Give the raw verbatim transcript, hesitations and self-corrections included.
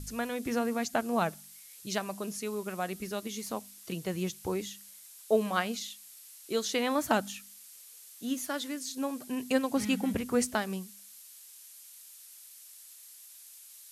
semana um episódio vai estar no ar. E já me aconteceu eu gravar episódios e só trinta dias depois, ou mais, eles serem lançados. E isso às vezes não, eu não conseguia cumprir com esse timing.